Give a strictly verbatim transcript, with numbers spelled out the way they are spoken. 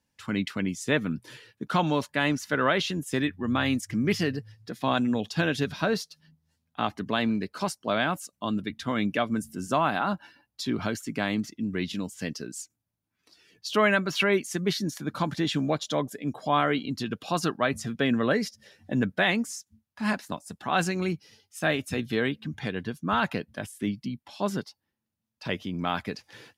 twenty twenty-seven. The Commonwealth Games Federation said it remains committed to find an alternative host after blaming the cost blowouts on the Victorian government's desire to host the Games in regional centres. Story number three, submissions to the Competition Watchdog's inquiry into deposit rates have been released, and the banks, perhaps not surprisingly, say it's a very competitive market. That's the deposit taking market.